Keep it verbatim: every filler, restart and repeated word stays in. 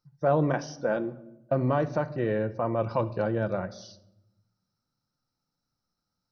fel mellten, ymaith ac ef am yr hogiau eraill.